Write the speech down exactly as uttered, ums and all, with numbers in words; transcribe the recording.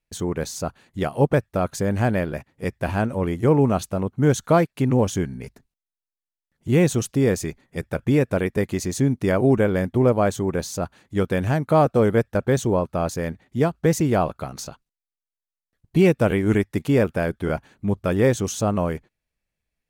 todellisuudessa ja opettaakseen hänelle, että hän oli jo lunastanut myös kaikki nuo synnit. Jeesus tiesi, että Pietari tekisi syntiä uudelleen tulevaisuudessa, joten hän kaatoi vettä pesualtaaseen ja pesi jalkansa. Pietari yritti kieltäytyä, mutta Jeesus sanoi,